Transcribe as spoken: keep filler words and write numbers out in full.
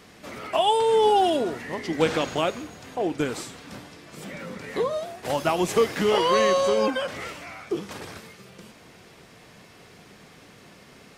Oh! Don't you wake up, button. Hold this. Oh, that was a good read, too.